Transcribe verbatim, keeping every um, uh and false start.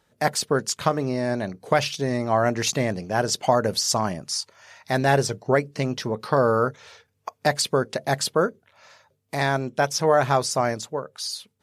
experts coming in and questioning our understanding. That is part of science. And that is a great thing to occur expert to expert. And that's how science works.